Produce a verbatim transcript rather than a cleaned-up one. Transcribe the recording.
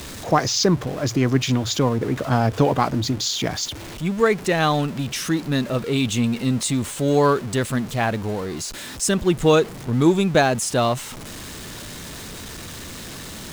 quite as simple as the original story that we uh, thought about them seemed to suggest. You break down the treatment of aging into four different categories. Simply put, removing bad stuff,